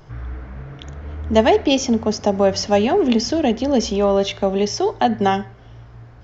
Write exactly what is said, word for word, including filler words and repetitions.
давай песенку с тобой в своем в лесу родилась елочка в лесу одна